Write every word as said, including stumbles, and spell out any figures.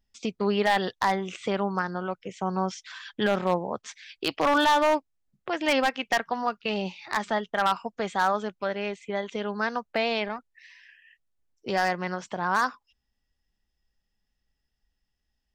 sustituir al, al ser humano, lo que son los, los robots. Y por un lado, pues le iba a quitar como que hasta el trabajo pesado, se podría decir, al ser humano, pero iba a haber menos trabajo.